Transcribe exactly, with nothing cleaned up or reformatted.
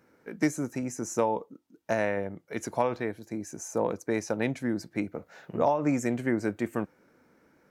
this is a thesis, so um, it's a qualitative thesis, so it's based on interviews of people. Mm. But all these interviews have different